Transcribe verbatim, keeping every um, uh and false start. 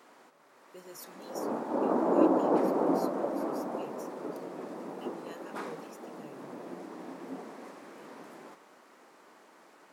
Desde su inicio, el poeta expresó sus textos una mirada holística del mundo.